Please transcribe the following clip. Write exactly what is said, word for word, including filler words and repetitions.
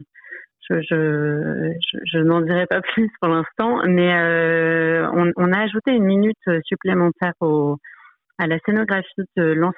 je, je, je, je n'en dirai pas plus pour l'instant, mais euh, on, on a ajouté une minute supplémentaire au, à la scénographie de l'ancien